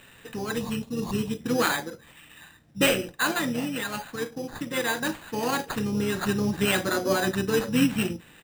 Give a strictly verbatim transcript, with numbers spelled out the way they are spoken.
inclusive para o agro. Bem, a Laninha ela foi considerada forte no mês de novembro agora de dois mil e vinte.